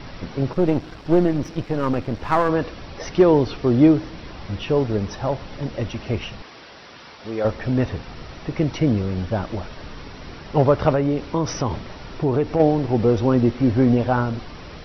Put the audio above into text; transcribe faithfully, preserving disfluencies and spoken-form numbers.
including women's economic empowerment, skills for youth, and children's health and education. We are committed to continuing that work. On va travailler ensemble pour répondre aux besoins des plus vulnérables